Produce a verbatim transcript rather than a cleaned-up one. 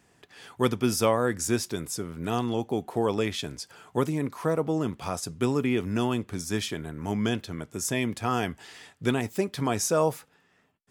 or the bizarre existence of non-local correlations, or the incredible impossibility of knowing position and momentum at the same time, then I think to myself,